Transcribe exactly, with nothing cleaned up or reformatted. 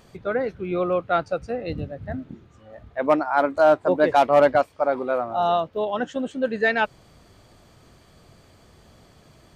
ভিতরে একটু yellow touch আছে, এই যে দেখেন। এবং আরটা থাকবে কাঠরে কাজ করা গুলো। তো অনেক সুন্দর সুন্দর ডিজাইন আছে।